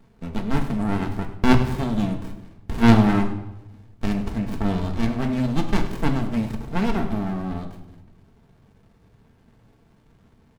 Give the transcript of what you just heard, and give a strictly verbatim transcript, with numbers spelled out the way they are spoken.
And the local rulers were absolute power and control. And when you look at some of these creditor rules,